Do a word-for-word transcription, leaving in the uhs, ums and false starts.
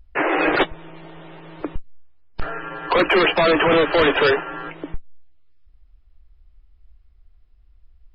Code two responding twenty-one forty-three.